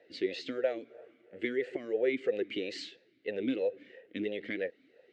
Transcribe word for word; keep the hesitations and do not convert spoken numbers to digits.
So you start out very far away from the piece in the middle, and then you kind of